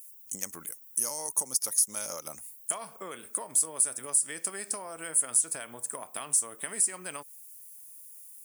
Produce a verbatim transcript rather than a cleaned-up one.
Inga problem. Jag kommer strax med ölen. Ja, öl. Kom så sätter vi oss. Vi tar, vi tar fönstret här mot gatan så kan vi se om det är något.